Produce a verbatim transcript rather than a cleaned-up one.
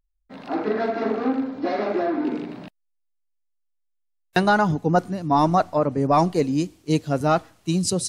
तेलंगाना हुकूमत ने मामर और बेवाओं के लिए एक हजार तीन सौ